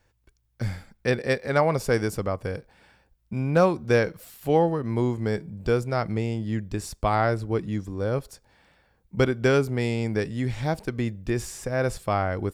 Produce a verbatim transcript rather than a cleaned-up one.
and, and, and I want to say this about that. Note that forward movement does not mean you despise what you've left, but it does mean that you have to be dissatisfied with